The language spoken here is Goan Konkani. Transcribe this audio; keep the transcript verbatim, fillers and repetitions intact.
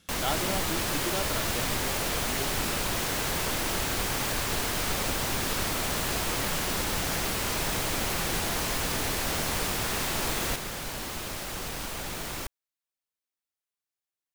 दादरा ही गुजरात राज्यांतलो